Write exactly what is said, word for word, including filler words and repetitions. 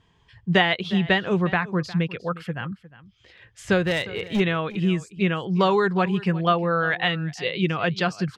that he bent over backwards to make it work for them. So that, you know, he's, you know, lowered what he can lower and, you know, adjusted